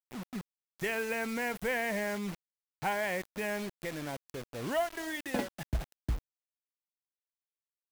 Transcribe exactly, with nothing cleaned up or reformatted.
Tell them F M. Alright then, can you not say so? Run the rhythm.